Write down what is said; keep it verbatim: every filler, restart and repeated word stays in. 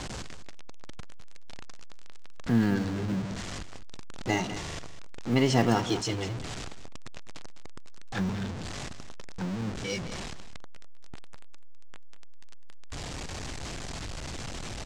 อืมได้ไม่ได้ใช้ภาษาอังกฤษใช่ไหมอืมอืมโอเค